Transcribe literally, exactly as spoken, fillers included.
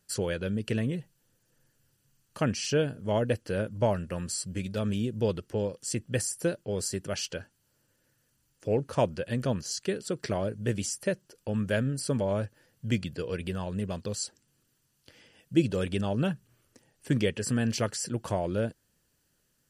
så jeg dem ikke lenger. Kanskje var dette barndomsbygda mi både på sitt beste og sitt verste. Folk hadde en ganske så klar bevissthet om hvem som var bygdeoriginalene iblant oss. Bygdeoriginalene fungerte som en slags lokale